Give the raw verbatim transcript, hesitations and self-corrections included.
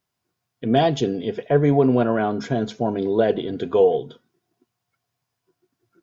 Imagine if everyone went around transforming lead into gold.